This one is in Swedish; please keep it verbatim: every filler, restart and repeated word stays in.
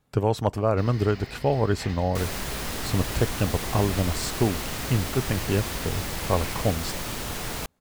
Det var som att värmen dröjde kvar i Sulnaris, som ett tecken på att alvernas skog inte tänkte efter för alla konst